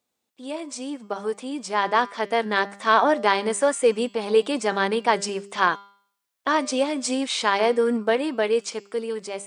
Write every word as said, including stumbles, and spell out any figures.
यह जीव बहुत ही ज्यादा खतरनाक था और डायनासोर से भी पहले के जमाने का जीव था। आज यह जीव शायद उन बड़े बड़े छिपकलियों जैसे